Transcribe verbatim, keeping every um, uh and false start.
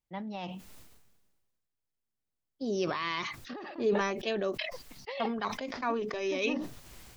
Năm nhạc. Gì bà? Gì mà kêu được không đọc cái câu gì kỳ vậy?